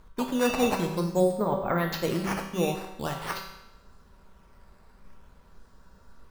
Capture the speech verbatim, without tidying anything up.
Keeping rotation from Bald Knob around to the east-north-west.